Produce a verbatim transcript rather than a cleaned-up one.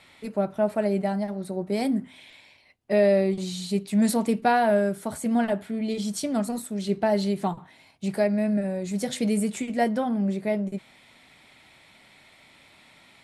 pour la première fois l'année dernière aux européennes. Euh, j'ai, tu me sentais pas euh, forcément la plus légitime dans le sens où j'ai pas, j'ai, enfin, j'ai quand même, euh, je veux dire, je fais des études là-dedans, donc j'ai quand même des